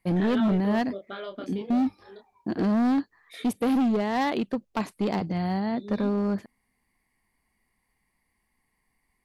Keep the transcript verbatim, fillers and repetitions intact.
Bener, Kalau bener. Bapak lokasinya di Mm-mm. mana? Heeh. Histeria itu pasti ada. Mm-mm. Terus